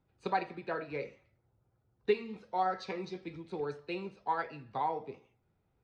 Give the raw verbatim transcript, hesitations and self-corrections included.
Somebody could be thirty-eight. Things are changing for you, Taurus. Things are evolving.